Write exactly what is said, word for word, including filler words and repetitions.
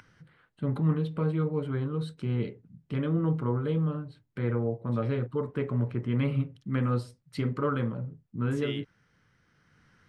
Son como un espacio, Josué, en los que tiene uno problemas, pero cuando hace Sí, deporte como que tiene menos cien problemas. No sé si has sí, visto.